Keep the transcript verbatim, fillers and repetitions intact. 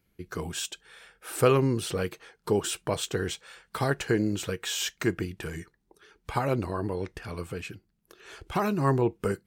Ghost, films like Ghostbusters, cartoons like Scooby-Doo, paranormal television, paranormal books